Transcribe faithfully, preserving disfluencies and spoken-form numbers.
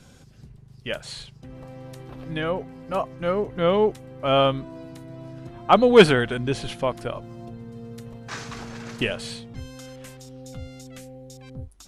Yes. No, no, no, no. Um, I'm a wizard and this is fucked up. Yes.